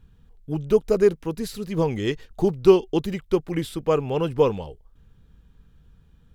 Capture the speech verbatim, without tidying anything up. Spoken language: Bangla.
উদ্যোক্তাদের প্রতিশ্রুতিভঙ্গে ক্ষুব্ধ অতিরিক্ত পুলিশ সুপার মনোজ বর্মাও